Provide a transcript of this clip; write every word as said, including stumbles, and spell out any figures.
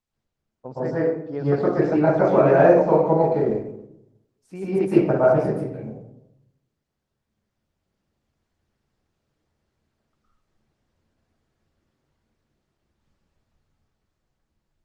Entonces, pienso que sí, las casualidades son como que sí existen, ¿verdad? Sí existen.